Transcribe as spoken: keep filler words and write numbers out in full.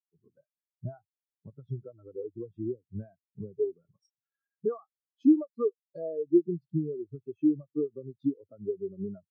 ことで、ね、また瞬間の中では一番しいですね。おめでとうございます。では、週末、えー、じゅうくにち金曜日、そして週末、土日、お誕生日の皆